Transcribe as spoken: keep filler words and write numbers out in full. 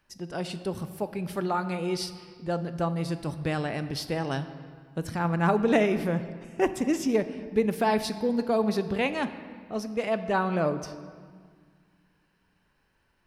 Dat als je toch een fucking verlangen is, dan, dan is het toch bellen en bestellen. Wat gaan we nou beleven? Het is hier, binnen vijf seconden komen ze het brengen als ik de app download.